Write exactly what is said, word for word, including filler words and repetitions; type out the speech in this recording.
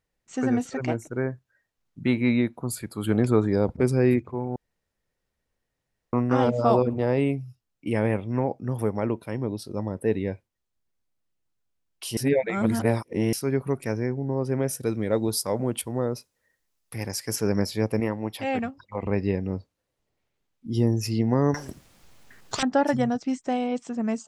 ¿Ese Pues este semestre qué? semestre vi Constitución y Sociedad, pues ahí con una Ay, fue, doña ahí. Y a ver, no, no fue maluca y me gustó esa materia. Que sí, ahora igual, ajá. vea, eso yo creo que hace unos dos semestres me hubiera gustado mucho más. Pero es que este semestre ya tenía mucha pereza Pero, los rellenos. Y encima, ¿cuántos rellenos viste este semestre?